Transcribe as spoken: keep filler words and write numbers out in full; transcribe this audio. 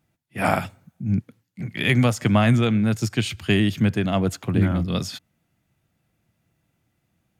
ja, irgendwas gemeinsam, ein nettes Gespräch mit den Arbeitskollegen ja. und sowas.